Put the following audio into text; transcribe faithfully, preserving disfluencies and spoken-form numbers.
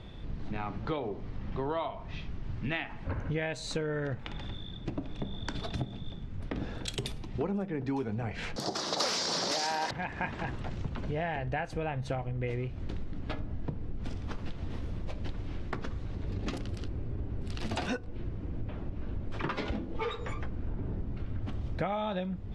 Now go. Garage. Now. Yes, sir. What am I gonna do with a knife? Yeah. Yeah, that's what I'm talking, baby. Got him.